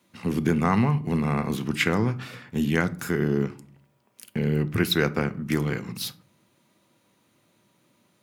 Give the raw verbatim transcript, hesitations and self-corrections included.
в «Динамо» вона звучала як «Пресвята Біла Еванс».